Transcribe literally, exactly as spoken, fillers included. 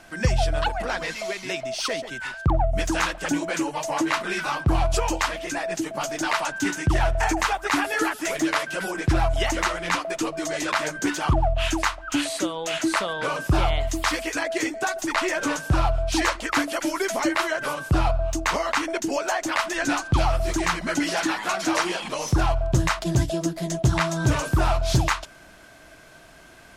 Nation on the planet, ladies shake it. Mister Net, can you bend over for me, please and pop? Make it like the strippers in a fat kitty cat. Exotic and erratic. When you make your booty clap, yeah. You're burning up the club the way your temperature. So, so, don't stop. Yeah. Shake it like you're intoxicated. Don't stop. Shake it like your booty vibrate. Don't stop. Work in the pole like a snail. Dance, you give me maybe a knock and a wait. Don't stop. Working like you're working a pole. Don't stop. Shake.